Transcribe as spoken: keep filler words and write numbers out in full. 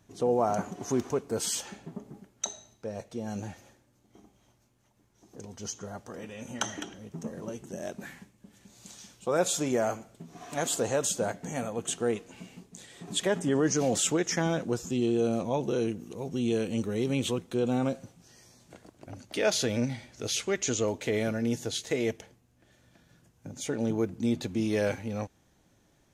So uh, if we put this back in, it'll just drop right in here, right there, like that. So that's the uh, that's the headstock. Man, it looks great. It's got the original switch on it with the uh, all the all the uh, engravings look good on it. I'm guessing the switch is okay underneath this tape. It certainly would need to be, uh, you know.